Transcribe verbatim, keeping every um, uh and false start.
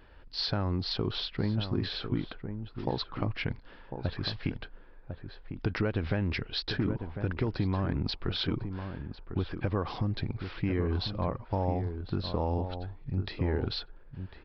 It sounds so strangely sounds sweet, so strangely falls sweet, crouching falls at his crouching. feet. At his feet. The dread avengers, too, dread avengers that guilty minds too, pursue, guilty minds pursue, with ever-hunting fears, ever are all fears dissolved, are all in, tears. in tears.